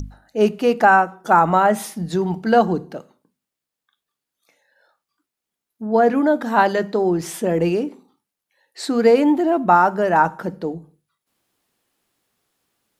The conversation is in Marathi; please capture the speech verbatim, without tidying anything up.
एकेका कामास जुंपलं होतं. वरुण घालतो सडे, सुरेंद्र बाग राखतो.